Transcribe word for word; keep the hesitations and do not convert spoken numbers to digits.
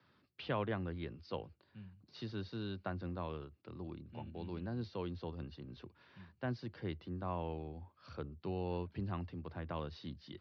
漂亮的演奏，嗯，其实是单声道的的录音，广播录音，嗯，但是收音收得很清楚，嗯，但是可以听到很多平常听不太到的细节。